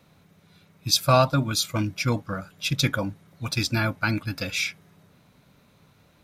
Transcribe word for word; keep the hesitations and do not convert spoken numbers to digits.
His father was from Jobra, Chittagong, what is now Bangladesh.